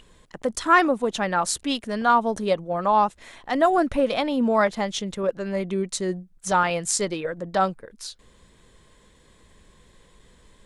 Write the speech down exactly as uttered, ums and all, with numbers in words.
At the time of which I now speak, the novelty had worn off, and no one paid any more attention to it than they do to Zion City or the Dunkards.